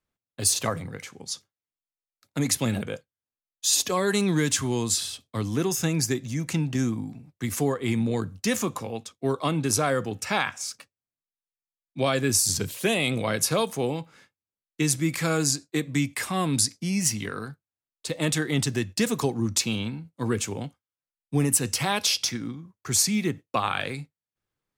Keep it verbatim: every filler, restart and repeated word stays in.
as starting rituals. Let me explain that a bit. Starting rituals are little things that you can do before a more difficult or undesirable task. Why this is a thing, why it's helpful, is because it becomes easier to enter into the difficult routine or ritual when it's attached to, preceded by,